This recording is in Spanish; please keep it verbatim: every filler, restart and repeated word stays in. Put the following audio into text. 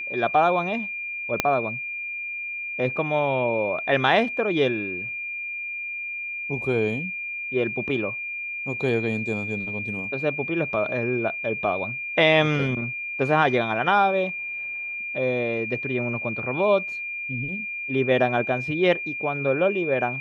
La Padawan es, o el Padawan, es como el maestro y el, Ok, y el pupilo. ok, ok, entiendo, entiendo, continúa. Entonces el pupilo es pa- el, el Padawan. Ok. Em, entonces ah, llegan a la nave, eh, destruyen unos cuantos robots, Ujú. liberan al canciller y cuando lo liberan,